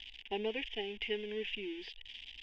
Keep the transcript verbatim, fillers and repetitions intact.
My mother thanked him and refused.